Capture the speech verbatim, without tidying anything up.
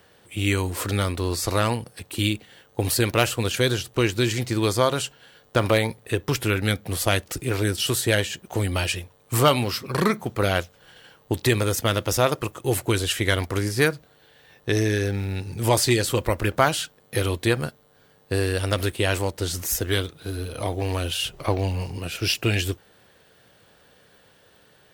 E eu, Fernando Serrão, aqui, como sempre, às segundas-feiras, depois das vinte e duas horas, também posteriormente no site e redes sociais com imagem. Vamos recuperar o tema da semana passada, porque houve coisas que ficaram por dizer. Você e a sua própria paz era o tema. Andamos aqui às voltas de saber algumas, algumas sugestões de